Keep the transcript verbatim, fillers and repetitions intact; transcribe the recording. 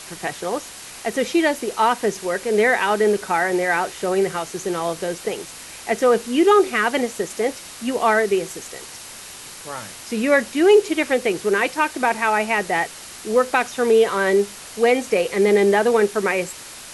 professionals. And so she does the office work, and they're out in the car, and they're out showing the houses and all of those things. And so if you don't have an assistant, you are the assistant. Right. So you are doing two different things. When I talked about how I had that workbox for me on Wednesday and then another one for my